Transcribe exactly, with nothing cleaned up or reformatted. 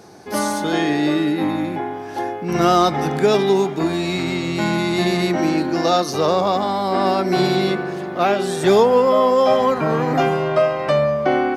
Над голубыми глазами озер